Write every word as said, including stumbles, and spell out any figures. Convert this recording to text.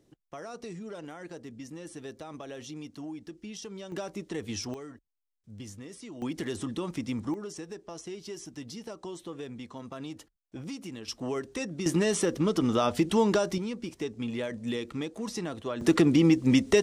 Paratë e hyra në arkat e bizneseve të ambalazhimit të ujit të pishëm janë gati trefishuar. Biznesi ujit rezulton fitimprurës edhe pas heqjes së të gjitha kostove mbi kompanit. Vitin e shkuar, tetë bizneset më të mëdha fituan gati një pikë tetë miliard lek me kursin aktual të këmbimit mbi